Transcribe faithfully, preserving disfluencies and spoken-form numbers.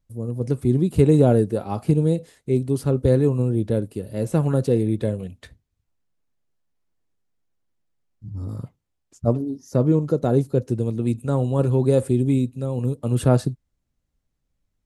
मतलब फिर भी खेले जा रहे थे आखिर में। एक दो साल पहले उन्होंने रिटायर किया, ऐसा होना चाहिए रिटायरमेंट। हाँ। सब सभी उनका तारीफ करते थे, मतलब इतना उम्र हो गया फिर भी इतना उन्हें अनुशासित।